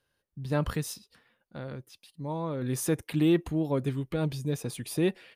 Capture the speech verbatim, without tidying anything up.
bien précis. Heu, typiquement, heu, les sept clés pour, heu, développer un business à succès